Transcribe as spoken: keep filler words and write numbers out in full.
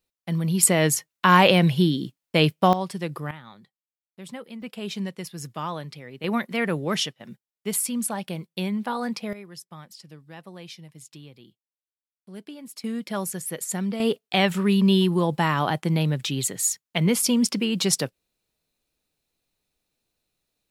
And when he says, I am he, they fall to the ground. There's no indication that this was voluntary. They weren't there to worship him. This seems like an involuntary response to the revelation of his deity. Philippians two tells us that someday every knee will bow at the name of Jesus. And this seems to be just a